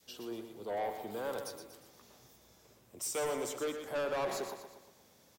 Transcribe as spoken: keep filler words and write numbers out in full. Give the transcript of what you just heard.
with all of humanity. And so in this great paradoxical